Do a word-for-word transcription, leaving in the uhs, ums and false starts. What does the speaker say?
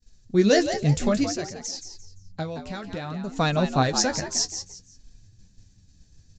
We lift in twenty seconds. I will count down the final five seconds.